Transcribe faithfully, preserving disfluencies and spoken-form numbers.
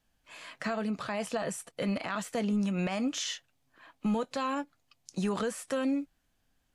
Caroline Preisler ist in erster Linie Mensch, Mutter, Juristin,